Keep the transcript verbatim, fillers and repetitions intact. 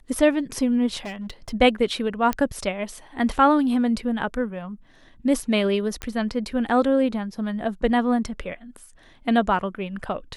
The servant soon returned, to beg that she would walk upstairs, and following him into an upper room, Miss Maylie was presented to an elderly gentleman of benevolent appearance, in a bottle-green coat.